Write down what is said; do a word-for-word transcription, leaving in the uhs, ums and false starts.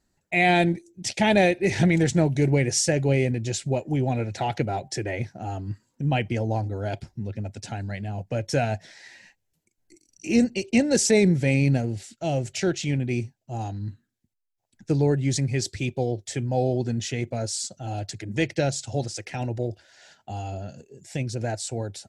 And to kind of, I mean, there's no good way to segue into just what we wanted to talk about today. Um, it might be a longer ep. I'm looking at the time right now, but uh, in in the same vein of of church unity, um, the Lord using His people to mold and shape us, uh, to convict us, to hold us accountable, uh, things of that sort.